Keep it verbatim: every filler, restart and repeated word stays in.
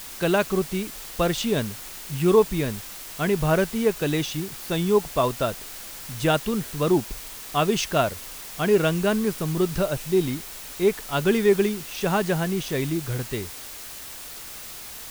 कलाकृती Persian, European आणि भारतीय कलेशी संयोग पावतात, ज्यातून स्वरूप, आविष्कार आणि रंगांनी समृद्ध असलेली एक आगळीवेगळी शहाजहानी शैली घडते.